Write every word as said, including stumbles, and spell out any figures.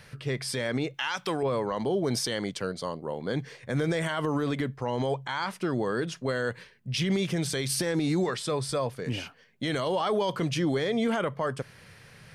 kick Sami at the Royal Rumble when Sami turns on Roman. And then they have a really good promo afterwards where Jimmy can say, Sami, you are so selfish. Yeah. You know, I welcomed you in. You had a part to